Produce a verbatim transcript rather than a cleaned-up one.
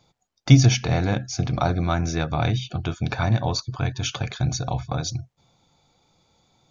Diese Stähle sind im Allgemeinen sehr weich und dürfen keine ausgeprägte Streckgrenze aufweisen.